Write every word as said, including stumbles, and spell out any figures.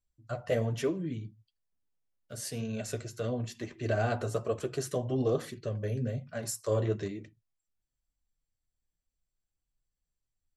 Até onde eu vi. Assim, essa questão de ter piratas, a própria questão do Luffy também, né? A história dele.